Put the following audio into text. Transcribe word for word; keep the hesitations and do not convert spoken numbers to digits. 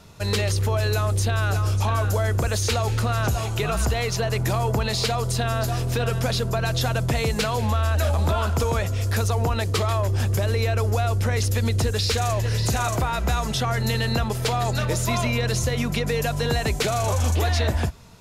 This for a long time, hard work but a slow climb. Get on stage, let it go when it's showtime. Feel the pressure but I try to pay it no mind. I'm going through it cause I wanna grow. Belly of the well, pray spit me to the show. Top five album charting in at number four. It's easier to say you give it up than let it go. What you